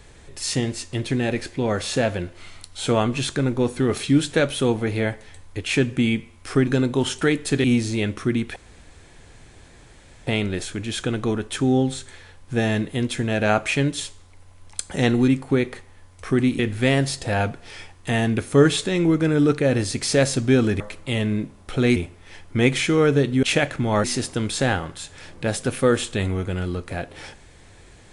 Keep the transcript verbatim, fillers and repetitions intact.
since Internet Explorer seven. So I'm just going to go through a few steps over here. It should be pretty going to go straight to the easy and pretty painless. We're just going to go to Tools, then Internet Options, and really quick, pretty advanced tab. And the first thing we're going to look at is accessibility in Play. Make sure that you check mark system sounds. That's the first thing we're going to look at.